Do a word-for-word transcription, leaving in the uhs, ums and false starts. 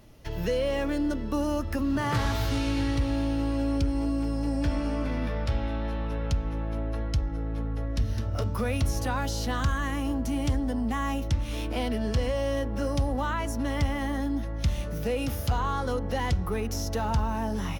There in the book of Matthew, a great star shined in the night, and it led the wise men. They followed that great starlight